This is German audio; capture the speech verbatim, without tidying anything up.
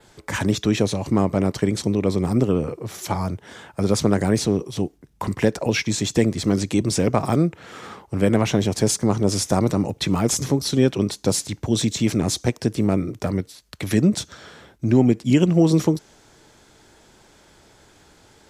kann ich durchaus auch mal bei einer Trainingsrunde oder so eine andere fahren. Also dass man da gar nicht so so komplett ausschließlich denkt. Ich meine, sie geben selber an und werden ja wahrscheinlich auch Tests gemacht, dass es damit am optimalsten funktioniert und dass die positiven Aspekte, die man damit gewinnt, nur mit ihren Hosen funktionieren.